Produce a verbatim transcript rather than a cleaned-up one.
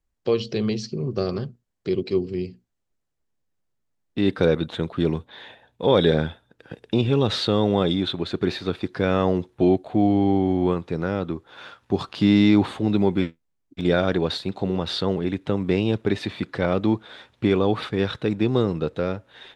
Pode ter mês que não dá, né? Pelo que eu vi. E Caleb, tranquilo. Olha, em relação a isso, você precisa ficar um pouco antenado, porque o fundo imobiliário, assim como uma ação, ele também é precificado pela oferta e demanda, tá?